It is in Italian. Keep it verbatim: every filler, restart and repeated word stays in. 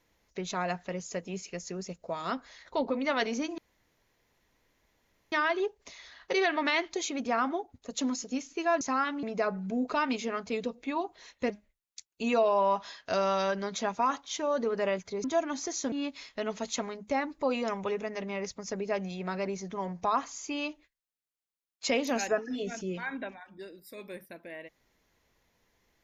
speciale a fare statistica, queste cose qua. Comunque mi dava dei segnali. Arriva il momento, ci vediamo, facciamo statistica, esami, mi dà buca, mi dice non ti aiuto più, per- io eh, non ce la faccio, devo dare altri esami. Il giorno stesso mi- eh, non facciamo in tempo, io non voglio prendermi la responsabilità di magari se tu non passi. Cioè, io sono Allora, stata ti faccio una mesi. domanda, ma gi- solo per sapere.